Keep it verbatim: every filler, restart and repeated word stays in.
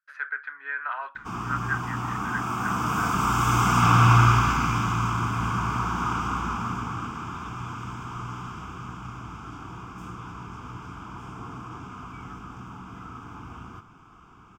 Sepetin bir yerine altın kullanabilir miyim?